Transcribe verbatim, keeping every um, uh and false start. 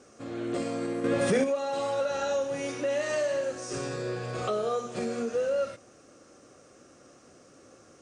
Through all our weakness, on through the